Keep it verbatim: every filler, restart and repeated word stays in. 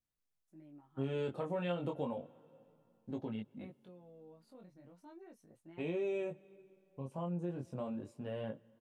ですね、今。はい。えー、カリフォルニアのどこの、どこに？えっと、そうですね、ロサンゼルスですね。えー、ロサンゼルスなんですね。